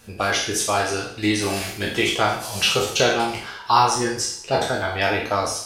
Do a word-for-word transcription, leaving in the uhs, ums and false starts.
beispielsweise Lesungen mit Dichtern und Schriftstellern Asiens, Lateinamerikas